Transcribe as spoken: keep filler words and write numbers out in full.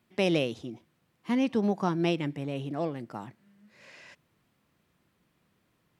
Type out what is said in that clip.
peleihin. Hän ei tule mukaan meidän peleihin ollenkaan.